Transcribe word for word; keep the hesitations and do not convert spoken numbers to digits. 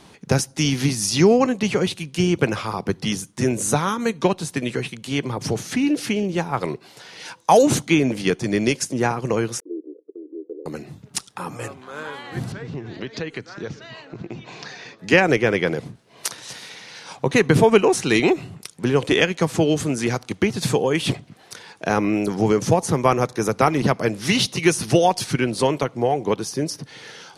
dass die Visionen, die ich euch gegeben habe, die, den Same Gottes, den ich euch gegeben habe vor vielen, vielen Jahren, aufgehen wird in den nächsten Jahren eures Lebens. Amen. Amen. Amen. We take it. Yes. Gerne, gerne, gerne. Okay, bevor wir loslegen, will ich noch die Erika vorrufen. Sie hat gebetet für euch, ähm, wo wir im Pforzheim waren, hat gesagt, Daniel, ich habe ein wichtiges Wort für den Sonntagmorgen Gottesdienst.